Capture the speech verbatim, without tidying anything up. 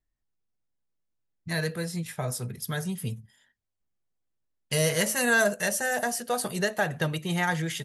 É, depois a gente fala sobre isso. Mas enfim. É, essa era, essa é a situação. E detalhe, também tem reajuste